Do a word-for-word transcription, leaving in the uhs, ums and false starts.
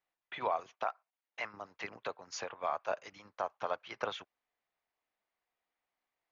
Più alta, è mantenuta conservata ed intatta la pietra su